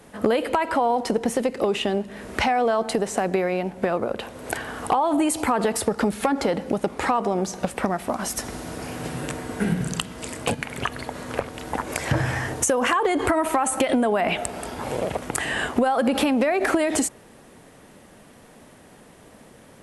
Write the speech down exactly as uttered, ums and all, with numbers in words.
Lake Baikal to the Pacific Ocean, parallel to the Siberian Railroad. All of these projects were confronted with the problems of permafrost. So how did permafrost get in the way? Well, it became very clear to